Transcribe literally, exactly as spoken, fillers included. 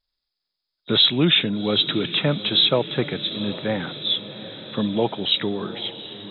The solution was to attempt to sell tickets in advance from local stores.